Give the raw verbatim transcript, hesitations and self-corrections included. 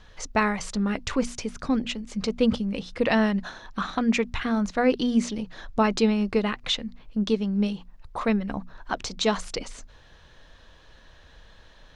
This barrister might twist his conscience into thinking that he could earn a hundred pounds very easily by doing a good action in giving me, a criminal, up to justice.